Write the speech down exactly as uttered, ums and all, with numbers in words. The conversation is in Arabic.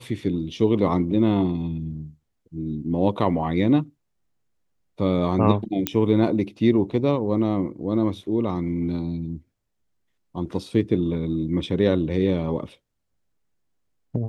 في في الشغل عندنا مواقع معينة، فعندنا اه شغل نقل كتير وكده، وانا وانا مسؤول عن عن تصفية ال- المشاريع اللي هي واقفة.